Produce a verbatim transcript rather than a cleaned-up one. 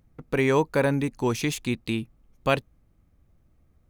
ਪ੍ਰਯੋਗ ਕਰਨ ਦੀ ਕੋਸ਼ਿਸ਼ ਕੀਤੀ ਪਰ